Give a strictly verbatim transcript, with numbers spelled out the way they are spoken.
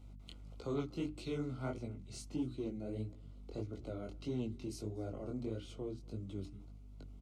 Тоглолтыг Кевин Харлан, Стив Кер нарын тайлбартаагаар ти эн ти сувгаар орон дээр шууд дамжуулна.